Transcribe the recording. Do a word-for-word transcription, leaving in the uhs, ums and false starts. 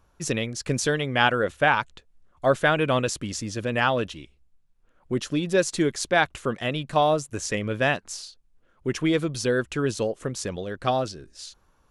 Reasonings concerning matter of fact are founded on a species of analogy, which leads us to expect from any cause the same events, which we have observed to result from similar causes.